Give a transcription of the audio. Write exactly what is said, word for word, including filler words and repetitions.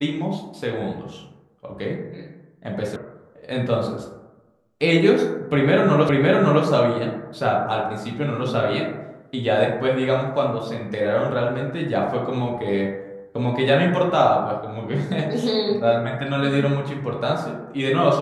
dimos segundos, ¿ok? Empecé. Entonces, ellos primero no, lo, primero no lo sabían, o sea, al principio no lo sabían, y ya después, digamos, cuando se enteraron realmente, ya fue como que, como que ya no importaba, pues como que realmente no le dieron mucha importancia. Y de nuevo,